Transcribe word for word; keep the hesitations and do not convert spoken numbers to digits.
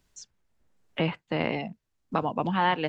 Este, vamos, vamos a darle